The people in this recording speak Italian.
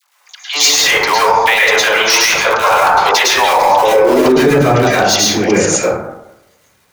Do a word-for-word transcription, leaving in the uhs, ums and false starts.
In seguito Benjamin uscì dal palazzo e tentò di sicurezza.